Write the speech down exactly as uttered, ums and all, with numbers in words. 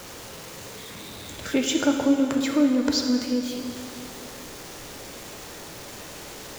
Включи какую-нибудь хуйню посмотреть.